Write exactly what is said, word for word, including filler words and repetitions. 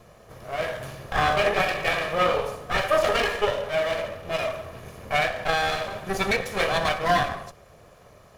Alright? Uh, read a guy named Gavin Rose. Alright, first I read his book. I read it. No, no. Alright? Uh, there's a link to it on my blog.